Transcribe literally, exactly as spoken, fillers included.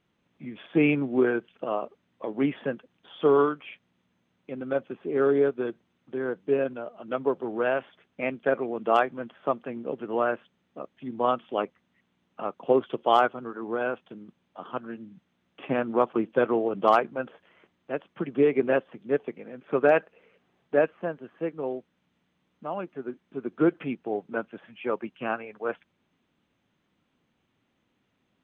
you've seen with uh, a recent surge in the Memphis area that there have been a, a number of arrests and federal indictments, something over the last uh, few months, like uh, close to five hundred arrests and one hundred ten roughly federal indictments. That's pretty big and that's significant. And so that that sends a signal not only to the to the good people of Memphis and Shelby County and West